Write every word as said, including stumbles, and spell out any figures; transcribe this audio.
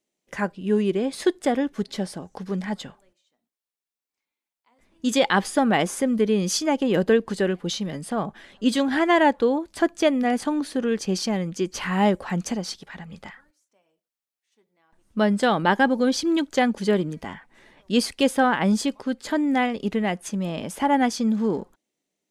각 요일에 숫자를 붙여서 구분하죠. 이제 앞서 말씀드린 신약의 여덟 구절을 보시면서 이 중 하나라도 첫째 날 성수를 제시하는지 잘 관찰하시기 바랍니다. 먼저 마가복음 십육 장 구 절입니다. 예수께서 안식 후 첫날 이른 아침에 살아나신 후